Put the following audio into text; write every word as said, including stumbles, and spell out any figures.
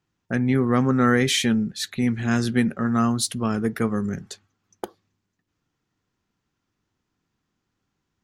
A new remuneration scheme has been announced by the government.